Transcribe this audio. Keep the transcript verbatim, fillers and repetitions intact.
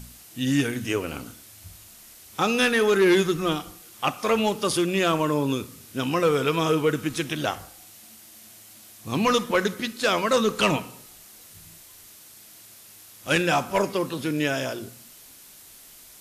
ഈ എഴുതിയവനാണ്. അങ്ങനെ ഒരു എഴുതുന്ന അത്ര മൂത്ത സുന്നിയാവണമെന്ന് നമ്മളെ ഉലമാവ് പഠിപ്പിച്ചിട്ടില്ല. നമ്മൾ പഠിപ്പിച്ച് അവിടെ നിൽക്കണം. അതിൻ്റെ അപ്പുറത്തോട്ട് സുന്നിയായാൽ